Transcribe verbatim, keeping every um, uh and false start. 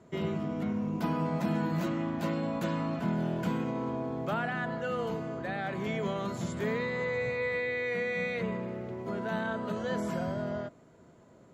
But I know that he won't stay without Melissa.